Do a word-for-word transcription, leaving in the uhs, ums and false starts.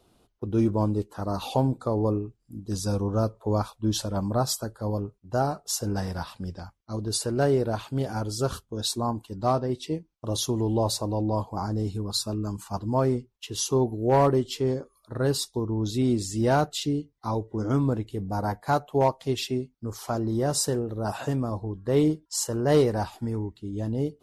په دوی باندې ترحم کول، د ضرورت په وخت دوی سره مرسته کول، دا صله رحمی ده. او د صله رحمی ارزښت په اسلام کې دا دی چې رسول الله صلی الله علیه وسلم فرمایي چې څوک غواړي چې رزق و روزی زیات شي او په عمر کې برکت واقع شي، نو فلیصل رحمه، دی صله رحمی وکړي، یعنی